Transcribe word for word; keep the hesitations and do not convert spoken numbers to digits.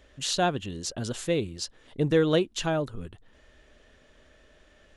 savages as a phase in their late childhood.